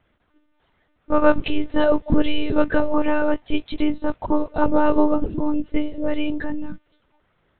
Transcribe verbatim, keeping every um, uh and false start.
bababwiza ukuri bagahora batekereza ko ababo bunze barengana